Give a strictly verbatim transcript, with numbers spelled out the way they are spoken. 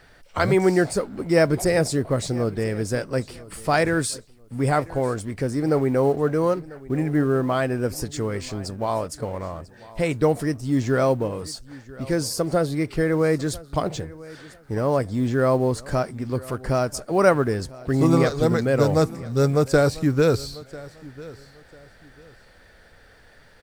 I mean, when you're t yeah, but to answer your question though, Dave, is that like fighters, we have corners because even though we know what we're doing, we need to be reminded of situations while it's going on. Hey, don't forget to use your elbows because sometimes we get carried away just punching. You know, like use your elbows, cut, look for cuts, whatever it is. Bring so your knee up to me, the middle. Then, let, then let's ask you this.